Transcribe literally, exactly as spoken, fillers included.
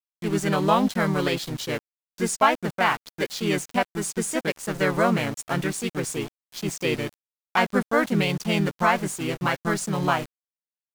He was in a long-term relationship. Despite the fact that she has kept the specifics of their romance under secrecy, she stated, "I prefer to maintain the privacy of my personal life."